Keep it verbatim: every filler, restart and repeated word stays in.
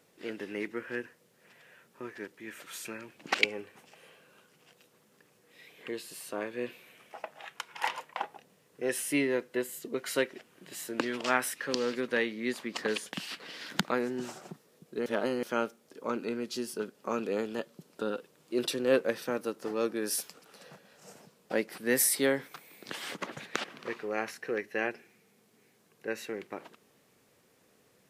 in the neighborhood. Look at that beautiful snow. And here's the side of it. And see that this looks like this is the new Lasco logo that I used, because on I found on images of on the internet, the internet, I found that the logo is like this here, like Lasco, like that. That's where I bought.